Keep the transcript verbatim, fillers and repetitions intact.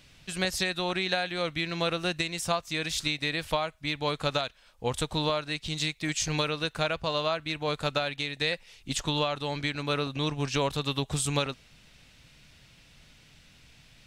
yüz metreye doğru ilerliyor. Bir numaralı Deniz Hat yarış lideri, fark bir boy kadar. Orta kulvarda ikincilikte üç numaralı Karapala var, bir boy kadar geride. İç kulvarda on bir numaralı Nur Burcu, ortada dokuz numaralı